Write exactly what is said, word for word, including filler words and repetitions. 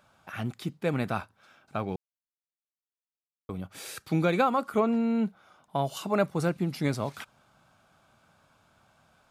않기 때문이다라고. 분갈이가 아마 그런 어, 화분의 보살핌 중에서